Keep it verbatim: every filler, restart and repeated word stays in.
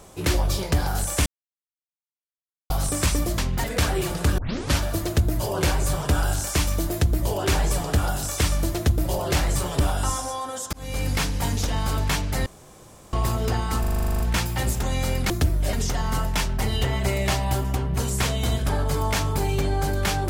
Watching us. Everybody on the club. All eyes on us. All eyes on us. All eyes on us. I wanna scream and shout and all out and scream and shout and let it out. We're saying, oh, you,